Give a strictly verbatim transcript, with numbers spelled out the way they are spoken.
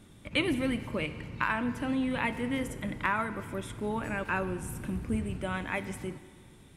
It was really quick. I'm telling you, I did this an hour before school and I, I was completely done. I just did